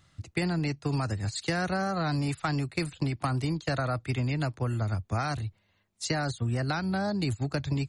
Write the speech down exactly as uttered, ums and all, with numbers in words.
Antim-piainana eto Madagasikara, raha ny faneho-kevitry ny mpandinika raharaham-pirenena Paul Rabary, tsy azo ialana ny vokatry ny